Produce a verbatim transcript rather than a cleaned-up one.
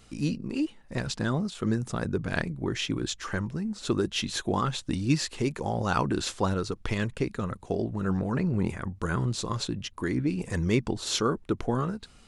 "Eat me?" asked Alice from inside the bag, where she was trembling so that she squashed the yeast cake all out as flat as a pancake on a cold winter morning when you have brown sausage gravy and maple syrup to pour on it.